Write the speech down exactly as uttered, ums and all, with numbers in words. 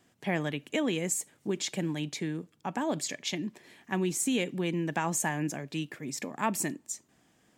paralytic ileus, which can lead to a bowel obstruction. And we see it when the bowel sounds are decreased or absent.